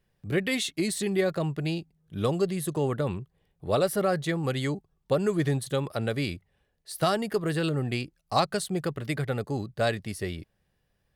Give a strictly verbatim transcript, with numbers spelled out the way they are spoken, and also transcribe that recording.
British east India company లొంగదీసుకోవటం, వలసరాజ్యం మరియు పన్ను విధించడం అన్నవి స్థానిక ప్రజల నుండి ఆకస్మిక ప్రతిఘటనకు దారితీశాయి.